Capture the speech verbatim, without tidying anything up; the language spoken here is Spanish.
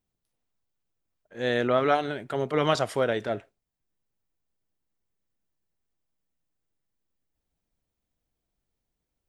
Eh, lo hablan como por lo más afuera y tal.